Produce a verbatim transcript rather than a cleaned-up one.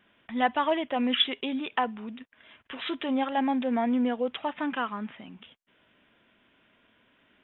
La parole est à Monsieur Elie Aboud, pour soutenir l'amendement numéro trois cent quarante-cinq.